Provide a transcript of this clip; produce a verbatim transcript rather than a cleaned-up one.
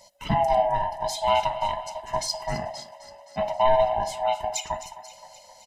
Clean water was laid on hands across the fields, and the building was reconstructed.